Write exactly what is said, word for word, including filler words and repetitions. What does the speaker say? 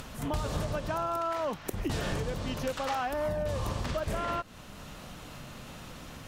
मास को बचाओ, ये मेरे पीछे पड़ा है, बचाओ।